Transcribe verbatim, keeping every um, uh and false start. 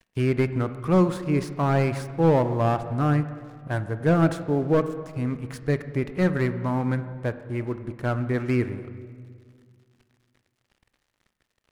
He did not close his eyes all last night, and the guards who watched him expected every moment that he would become delirious.